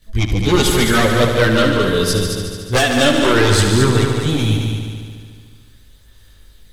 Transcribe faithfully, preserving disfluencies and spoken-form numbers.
people do is figure out what their number is, and that number is really key